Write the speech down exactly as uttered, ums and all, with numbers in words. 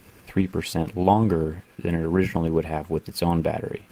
three percent longer than it originally would have with its own battery.